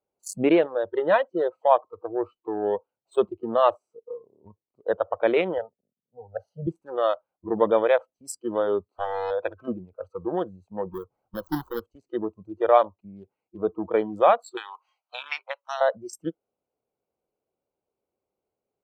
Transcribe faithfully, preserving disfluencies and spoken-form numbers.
смиренное принятие факта того, что все-таки нас, это поколение, ну, насильственно, грубо говоря, втискивают, это как люди, мне кажется, думают здесь многие, насильственно втискивают вот в эти рамки и в эту украинизацию, или это действительно